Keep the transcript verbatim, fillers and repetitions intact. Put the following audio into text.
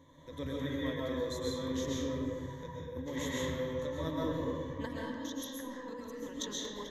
который принимает большую помощь команду.